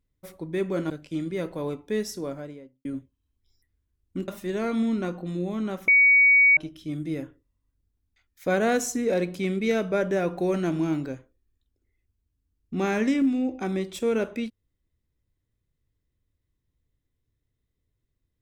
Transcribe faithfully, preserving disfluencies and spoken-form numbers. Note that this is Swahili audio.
kubebwa na kukimbia kwa wepesi wa hali ya juu. Mtafiramu na kumuona akikimbia. Farasi alikimbia baada ya kuona mwanga. Mwalimu amechora picha